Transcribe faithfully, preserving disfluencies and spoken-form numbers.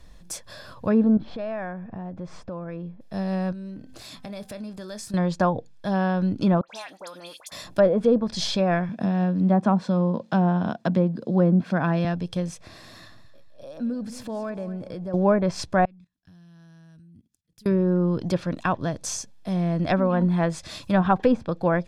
or even share uh, this story. Um, and if any of the listeners don't, um, you know, can't donate, but is able to share, um, that's also uh, a big win for Aya, because it moves forward and the word is spread um, through different outlets. And everyone has, you know, how Facebook works.